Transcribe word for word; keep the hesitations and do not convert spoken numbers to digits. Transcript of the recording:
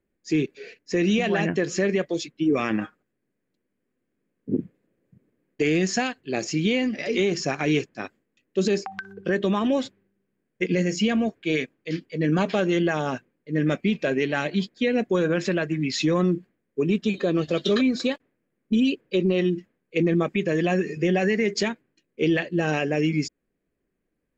Sí, sería la Bueno, tercera diapositiva, Ana. De esa, la siguiente, ahí, esa, ahí está. Entonces, retomamos, les decíamos que en, en el mapa de la, en el mapita de la izquierda puede verse la división política de nuestra provincia, y en el, en el mapita de la, de la derecha, en la, la, la división